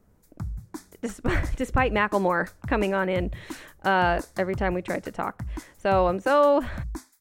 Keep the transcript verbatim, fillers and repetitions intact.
despite, despite Macklemore coming on in uh, every time we tried to talk. So I'm so